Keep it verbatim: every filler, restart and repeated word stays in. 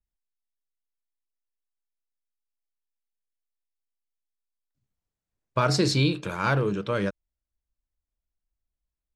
Parce, sí, claro, yo todavía